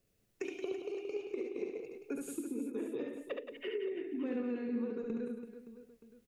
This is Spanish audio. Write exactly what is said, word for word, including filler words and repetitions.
Bueno, bueno, lo importante es